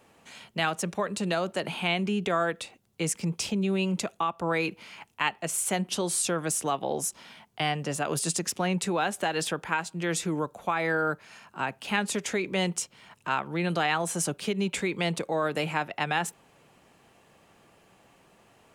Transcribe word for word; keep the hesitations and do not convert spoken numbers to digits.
Now, it's important to note that HandyDart is continuing to operate at essential service levels. And as that was just explained to us, that is for passengers who require uh, cancer treatment, uh, renal dialysis, or kidney treatment, or they have M S.